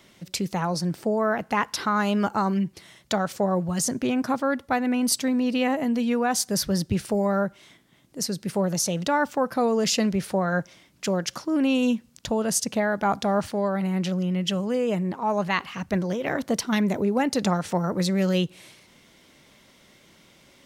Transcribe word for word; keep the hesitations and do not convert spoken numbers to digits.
of two thousand four. At that time, um, Darfur wasn't being covered by the mainstream media in the U S. This was before, this was before the Save Darfur Coalition, before George Clooney told us to care about Darfur and Angelina Jolie, and all of that happened later. At the time that we went to Darfur, it was really